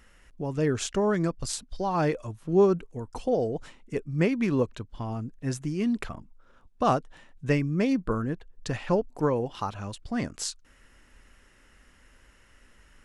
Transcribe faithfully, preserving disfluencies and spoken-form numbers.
While they are storing up a supply of wood or coal, it may be looked upon as the income, but they may burn it to help grow hothouse plants.